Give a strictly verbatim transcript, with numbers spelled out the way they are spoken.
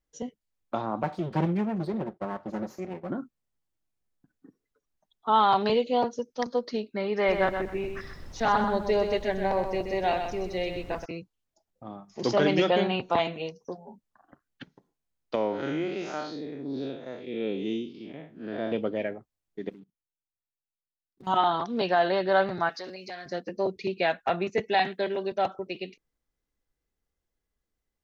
से आ, बाकी गर्मियों में मुझे नहीं लगता वहां पे जाना सही रहेगा ना। हाँ, मेरे ख्याल से तो तो ठीक नहीं रहेगा, क्योंकि शाम होते होते ठंडा होते होते रात ही हो जाएगी काफी। हाँ तो उस समय गर्मियों के, निकल नहीं पाएंगे तो। तो यही वगैरह का इधर ही। हाँ, मेघालय अगर आप हिमाचल नहीं जाना चाहते तो ठीक है, आप अभी से प्लान कर लोगे तो आपको टिकट